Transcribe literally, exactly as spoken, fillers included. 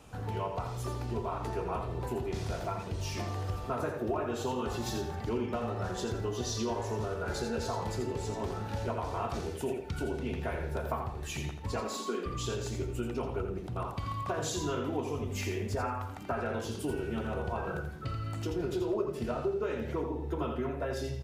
可能又要把又把这个马桶的坐垫再翻回去。那在国外的时候呢，其实有礼貌的男生呢，都是希望说呢，男生在上完厕所之后呢，要把马桶的坐坐垫盖呢再放回去，这样是对女生是一个尊重跟礼貌。但是呢，如果说你全家大家都是坐着尿尿的话呢，就没有这个问题啦，对不对？你根根本不用担心